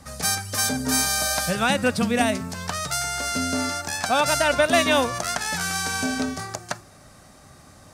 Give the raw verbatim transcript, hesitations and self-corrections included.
El maestro Chumbiray. Vamos a cantar Perleño.